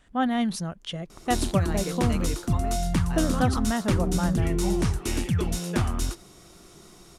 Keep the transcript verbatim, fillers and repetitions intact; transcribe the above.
My name's not Jack. That's what Can they call me. Comment? But it doesn't matter what my name is.